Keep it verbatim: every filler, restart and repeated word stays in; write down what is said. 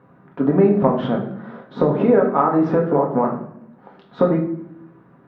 to the main function. So here R is a float one. So the